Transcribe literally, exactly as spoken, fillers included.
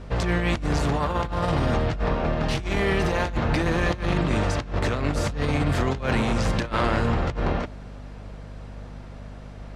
Victory is won. Hear that good news. Come sing for what he's done.